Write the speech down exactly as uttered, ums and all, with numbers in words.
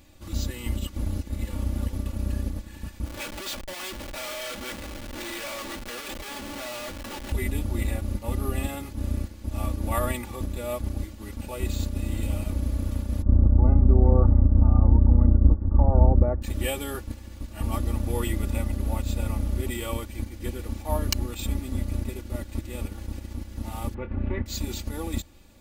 the seams with the uh, link duct. At this point, uh, the, the uh, repair has been uh, completed. We have the motor in, uh, the wiring hooked up. We've replaced the uh, blend door. Uh, we're going to put the car all back together. I'm not going to bore you with having to watch that on the video. If you could get it apart, we're assuming you can get it back together. Uh, but the fix is fairly